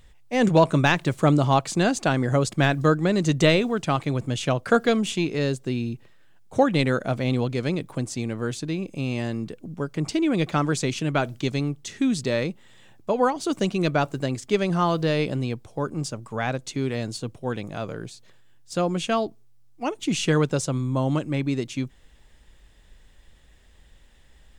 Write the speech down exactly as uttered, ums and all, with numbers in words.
And welcome back to From the Hawk's Nest. I'm your host, Matt Bergman, and today we're talking with Michelle Kirkham. She is the coordinator of annual giving at Quincy University, and we're continuing a conversation about Giving Tuesday, but we're also thinking about the Thanksgiving holiday and the importance of gratitude and supporting others. So, Michelle, why don't you share with us a moment maybe that you